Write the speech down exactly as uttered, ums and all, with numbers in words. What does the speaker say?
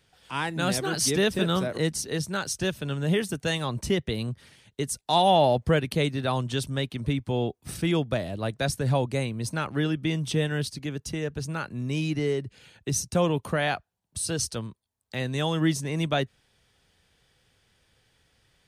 I no, never it's not stiffing them. That... It's it's not stiffing them. Here's the thing on tipping. It's all predicated on just making people feel bad. Like, that's the whole game. It's not really being generous to give a tip. It's not needed. It's a total crap system. And the only reason anybody